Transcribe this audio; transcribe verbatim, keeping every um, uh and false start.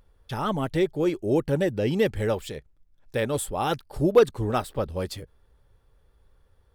શા માટે કોઈ ઓટ અને દહીંને ભેળવશે? તેનો સ્વાદ ખૂબ જ ઘૃણાસ્પદ હોય છે.